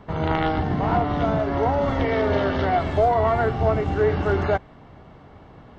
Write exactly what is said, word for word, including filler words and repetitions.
Miles rolling aircraft, four hundred twenty-three percent.